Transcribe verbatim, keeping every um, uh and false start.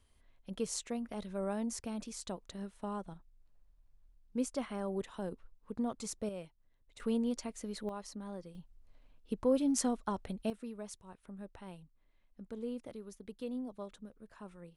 and give strength out of her own scanty stock to her father. Mister Hale would hope, would not despair, between the attacks of his wife's malady. He buoyed himself up in every respite from her pain, and believed that it was the beginning of ultimate recovery.